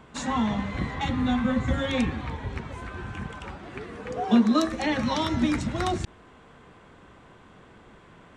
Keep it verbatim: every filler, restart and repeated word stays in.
Song at number three. But look at Long Beach Wilson.